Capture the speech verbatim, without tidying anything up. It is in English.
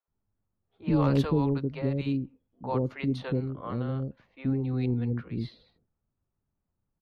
He He also also worked worked with with Gary Gary Gottfriedson Gottfriedson on on a a few few new new inventories. inventories.